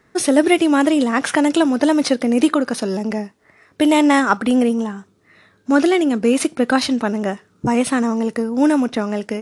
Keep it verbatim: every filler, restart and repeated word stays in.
Celebrity மாதிரி லேக்ஸ் கணக்கில் முதலமைச்சருக்கு நிதி கொடுக்க சொல்லுங்க. பின்ன என்ன அப்படிங்கிறீங்களா? முதல்ல நீங்கள் பேசிக் ப்ரிகாஷன் பண்ணுங்கள். வயசானவங்களுக்கு, ஊனமுற்றவங்களுக்கு,